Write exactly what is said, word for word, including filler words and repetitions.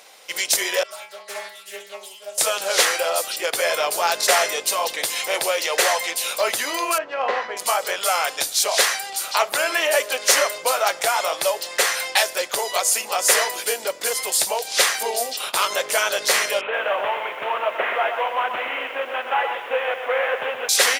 You be treated like a man, that's unheard of. You better watch how you're talking and where you're walking, or you and your homies might be lying to chalk. I really hate the trip, but I gotta low. As they croak, I see myself in the pistol smoke. Fool, I'm the kind of G the little homies wanna be like on my knees in the night, saying prayers in the street.